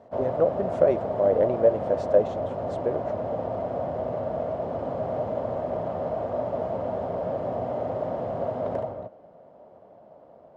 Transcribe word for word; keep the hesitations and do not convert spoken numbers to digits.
We have not been favoured by any manifestations from the spiritual world.